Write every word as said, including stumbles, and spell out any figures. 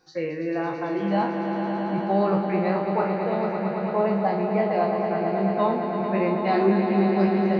se de la salida, tipo los primeros puestos, ese tipo de ventanilla te va a costar un montón, diferente al último puesto